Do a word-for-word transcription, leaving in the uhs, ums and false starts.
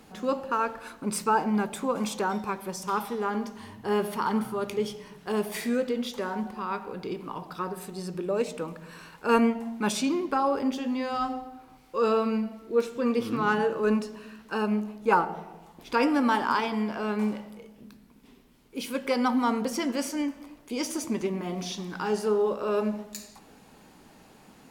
Naturpark, und zwar im Natur- und Sternpark Westhaveland, äh, verantwortlich äh, für den Sternpark und eben auch gerade für diese Beleuchtung. Ähm, Maschinenbauingenieur ähm, ursprünglich mhm. mal und ähm, ja, steigen wir mal ein. Ähm, ich würde gerne noch mal ein bisschen wissen, wie ist es mit den Menschen? Also ähm,